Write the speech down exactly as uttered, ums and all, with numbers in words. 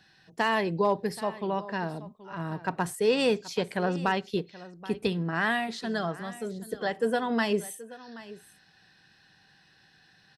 tá? Igual o pessoal tá, coloca o pessoal coloca a capacete, capacete aquelas bike aquelas que tem marcha. Não, as nossas bicicletas eram mais...